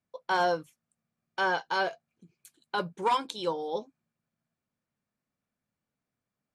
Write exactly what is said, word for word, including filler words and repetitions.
of a, a, a bronchiole